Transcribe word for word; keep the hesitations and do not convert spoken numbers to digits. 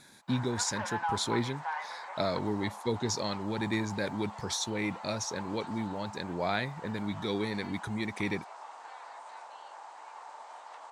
egocentric persuasion, uh, where we focus on what it is that would persuade us and what we want and why, and then we go in and we communicate it